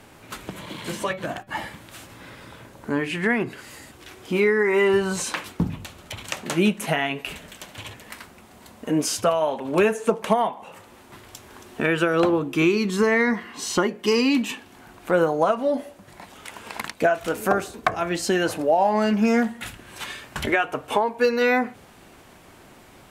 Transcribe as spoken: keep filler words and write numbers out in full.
Just like that. And there's your drain. Here is the tank installed with the pump. There's our little gauge there, sight gauge for the level. Got the first, obviously this wall in here. We got the pump in there.